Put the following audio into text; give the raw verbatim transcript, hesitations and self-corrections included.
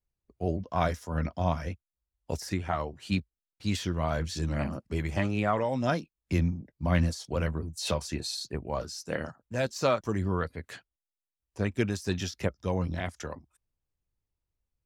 old eye for an eye. Let's see how he, he survives in a, maybe hanging out all night in minus whatever Celsius it was there. That's uh, pretty horrific. Thank goodness they just kept going after him.